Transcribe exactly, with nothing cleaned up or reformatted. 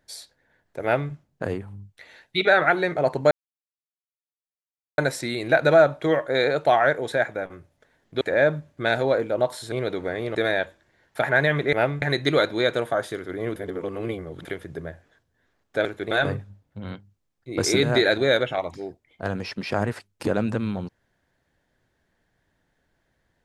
تمام. ايوه. في بقى يا معلم الاطباء النفسيين، لا ده بقى بتوع آه، قطع عرق وساح دم. دول اكتئاب ما هو الا نقص سمين ودوبامين ودماغ. فاحنا هنعمل ايه؟ تمام، هنديله ادويه ترفع السيروتونين والدوبامين موجودين في الدماغ. تمام. ايوه. مم. بس يدي ده، الادويه يا باشا على طول. انا مش مش عارف الكلام ده من